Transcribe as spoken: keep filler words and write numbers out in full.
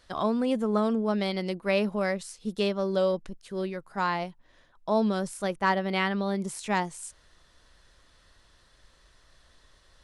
Only the lone woman and the gray horse, he gave a low, peculiar cry, almost like that of an animal in distress.